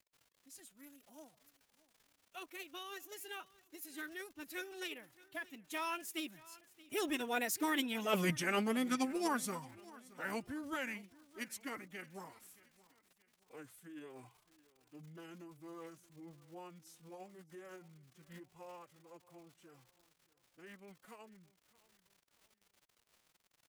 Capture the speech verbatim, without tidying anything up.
This is really old. Okay, boys, listen up. This is your new platoon leader, Captain John Stevens. He'll be the one escorting you lovely gentlemen into the war zone. I hope you're ready. It's gonna get rough. I feel the men of Earth will once long again to be a part of our culture. They will come